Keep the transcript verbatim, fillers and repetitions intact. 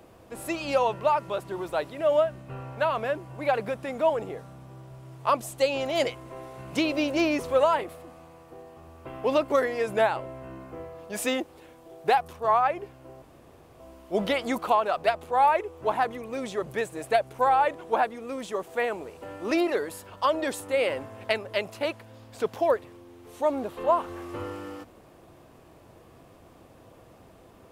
The C E O of Blockbuster was like, you know what? Nah, man, we got a good thing going here. I'm staying in it. D V Ds for life. Well, look where he is now. You see, that pride will get you caught up. That pride will have you lose your business. That pride will have you lose your family. Leaders understand and, and take support from the flock.